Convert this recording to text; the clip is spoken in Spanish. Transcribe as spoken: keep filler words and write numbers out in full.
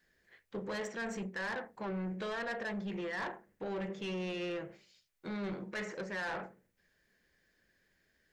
tú puedes transitar con toda la tranquilidad porque, mm, pues, o sea,